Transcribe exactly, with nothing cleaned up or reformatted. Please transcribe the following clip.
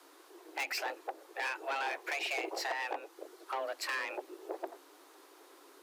Excellent. Uh, well, I appreciate um, all the time.